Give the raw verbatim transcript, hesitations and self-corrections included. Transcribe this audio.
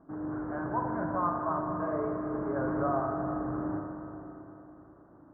And what we're going to talk about today is uh,